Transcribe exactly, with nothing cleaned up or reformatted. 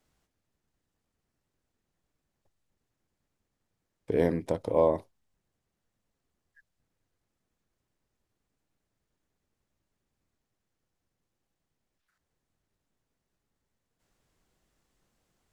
فهمتك اه.